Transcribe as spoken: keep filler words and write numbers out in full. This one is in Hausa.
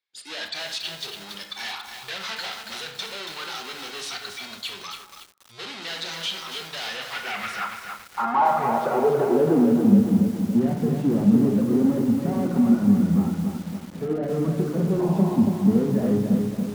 tsiya ta cikin tabo da kaya. Don haka ba zan taɓa yin wani abin da zai sa ka fi mu kyau ba. Wurin ya ji haushin abin da ya faɗa masa. Amma ka wasu abin da ya san cewa ba zai taɓa yi mai kyau kamar annabi ba. Sai ya yi matuƙar farin ciki da yadda ya yi.